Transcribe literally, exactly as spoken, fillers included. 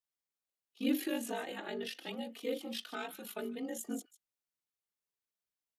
Hierfür sah er eine strenge Kirchenstrafe von mindestens